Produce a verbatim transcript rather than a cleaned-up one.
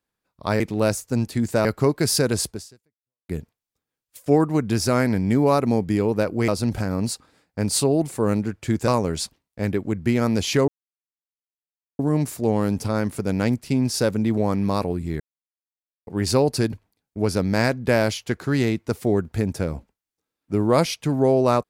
I ate less than two thousand. Iacocca set a specific target. Ford would design a new automobile that weighed one thousand pounds and sold for under two thousand dollars, and it would be on the showroom floor in time for the nineteen seventy-one model year. What resulted was a mad dash to create the Ford Pinto. The rush to roll out